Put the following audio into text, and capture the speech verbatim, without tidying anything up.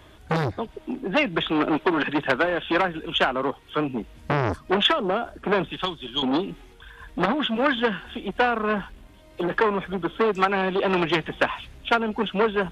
زايد باش نقولوا الحديث هذايا في راجل الامشاء على روح، فهمتني. وان شاء الله كلام سي فوزي اللومي ماهوش موجه في اطار ان كونه حبيب الصيد معناها لانه من جهه الساحل، ان شاء الله ما يكونش موجه